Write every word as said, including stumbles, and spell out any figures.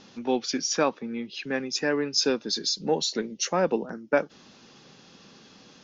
involves itself in humanitarian services, mostly tribal and backward.